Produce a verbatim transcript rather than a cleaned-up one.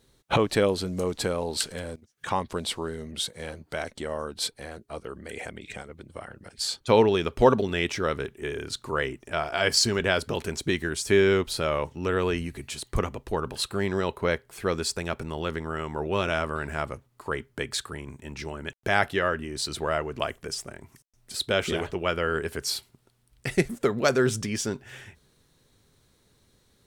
hotels and motels and conference rooms and backyards and other mayhemy kind of environments. Totally. The portable nature of it is great. Uh, I assume it has built-in speakers too. So literally you could just put up a portable screen real quick, throw this thing up in the living room or whatever, and have a great big screen enjoyment. Backyard use is where I would like this thing, especially yeah. with the weather. If it's, if the weather's decent,